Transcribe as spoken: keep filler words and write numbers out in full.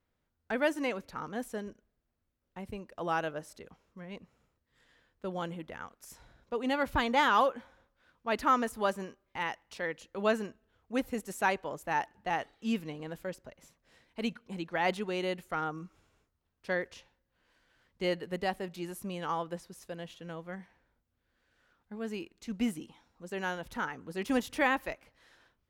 I resonate with Thomas, and I think a lot of us do, right? The one who doubts. But we never find out why Thomas wasn't at church, or wasn't with his disciples that, that evening in the first place. Had he, had he graduated from church? Did the death of Jesus mean all of this was finished and over? Or was he too busy? Was there not enough time? Was there too much traffic?